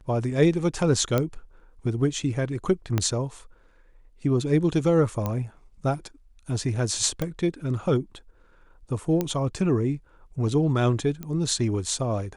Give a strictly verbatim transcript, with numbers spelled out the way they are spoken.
By the aid of a telescope, with which he had equipped himself, he was able to verify that, as he had suspected and hoped, the fort's artillery was all mounted on the seaward side.